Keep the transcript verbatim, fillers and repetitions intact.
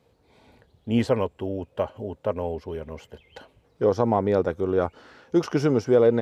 niin sanottu uutta, uutta nousua ja nostetta. Joo, samaa mieltä kyllä. Ja yksi kysymys vielä ennen